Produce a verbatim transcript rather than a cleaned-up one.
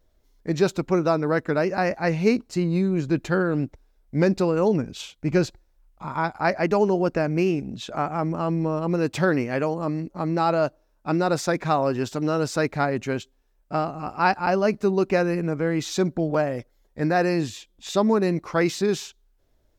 And just to put it on the record, I, I, I hate to use the term mental illness because I, I, I don't know what that means. I, I'm I'm uh, I'm an attorney. I don't I'm I'm not a I'm not a psychologist. I'm not a psychiatrist. Uh, I I like to look at it in a very simple way, and that is someone in crisis